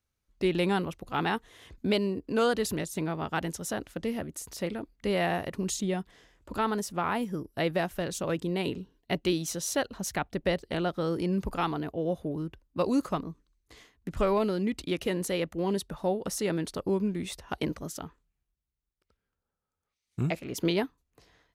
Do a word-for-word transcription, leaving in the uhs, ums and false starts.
det er længere, end vores program er. Men noget af det, som jeg tænker var ret interessant for det her, vi talte om, det er, at hun siger, programmernes varighed er i hvert fald så original, at det i sig selv har skabt debat allerede inden programmerne overhovedet var udkommet. Vi prøver noget nyt i erkendelse af, at brugernes behov og seermønstre åbenlyst har ændret sig. Mm. Jeg kan læse mere.